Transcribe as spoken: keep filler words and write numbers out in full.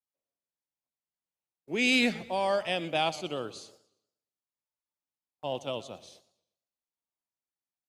We are ambassadors, Paul tells us.